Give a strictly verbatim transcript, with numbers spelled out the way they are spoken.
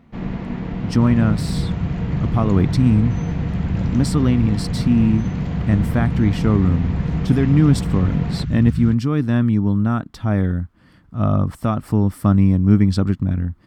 Join us, Apollo eighteen, at Miscellaneous Tea and Factory Showroom to their newest forays. And if you enjoy them, you will not tire of thoughtful, funny, and moving subject matter.